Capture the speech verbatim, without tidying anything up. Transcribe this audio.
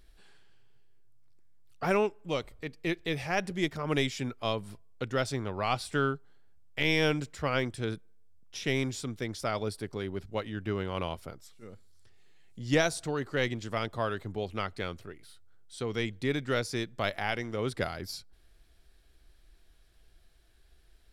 I don't look, it, it, it had to be a combination of addressing the roster and trying to change some things stylistically with what you're doing on offense. Sure. Yes, Torrey Craig and Javon Carter can both knock down threes. So they did address it by adding those guys.